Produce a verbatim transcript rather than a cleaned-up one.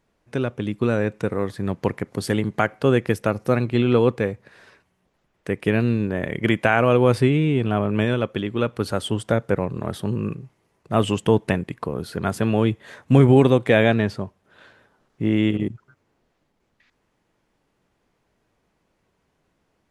la película de terror, sino porque pues el impacto de que estar tranquilo y luego te, te quieren eh, gritar o algo así en la, en medio de la película, pues asusta, pero no es un asusto auténtico. Se me hace muy, muy burdo que hagan eso. Y